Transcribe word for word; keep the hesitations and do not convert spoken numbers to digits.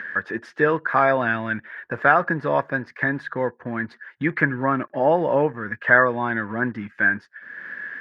It's still Kyle Allen. The Falcons offense can score points. You can run all over the Carolina run defense.